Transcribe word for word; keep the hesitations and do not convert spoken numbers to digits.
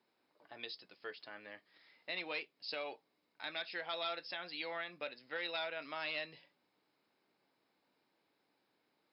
I missed it the first time there. Anyway, so I'm not sure how loud it sounds at your end, but it's very loud on my end.